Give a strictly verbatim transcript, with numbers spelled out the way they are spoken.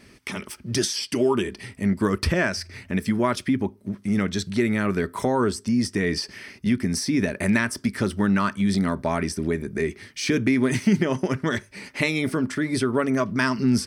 kind of distorted and grotesque. And if you watch people, you know, just getting out of their cars these days, you can see that. And that's because we're not using our bodies the way that they should be when, you know, when we're hanging from trees or running up mountains.